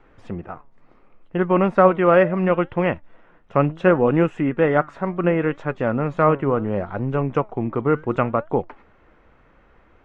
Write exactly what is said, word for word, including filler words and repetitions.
있습니다. 일본은 사우디와의 협력을 통해 전체 원유 수입의 약 삼분의 일을 차지하는 사우디 원유의 안정적 공급을 보장받고